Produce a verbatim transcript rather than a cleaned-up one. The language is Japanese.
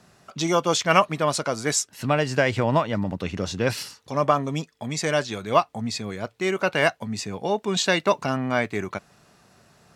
事業投資家の三戸正和です。スマレジ代表の山本博です。この番組お店ラジオでは、お店をやっている方やお店をオープンしたいと考えている方、